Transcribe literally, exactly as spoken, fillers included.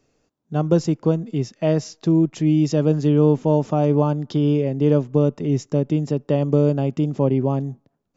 number sequence is S two three seven zero four five one K and date of birth is thirteen September nineteen forty one